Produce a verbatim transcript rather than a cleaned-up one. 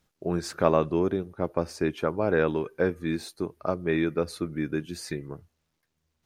Um escalador em um capacete amarelo é visto a meio da subida de cima.